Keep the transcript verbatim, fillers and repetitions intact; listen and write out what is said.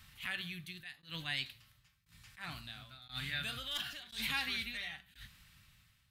how do you do that little, like, I don't know. Uh, yeah, the, the little, how do you do that?